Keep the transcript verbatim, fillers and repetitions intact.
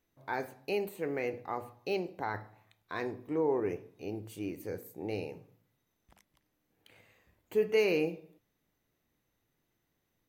as instrument of impact and glory in Jesus' name. Today,